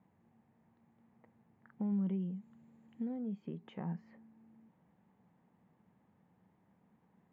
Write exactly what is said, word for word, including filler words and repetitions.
Умри, но не сейчас.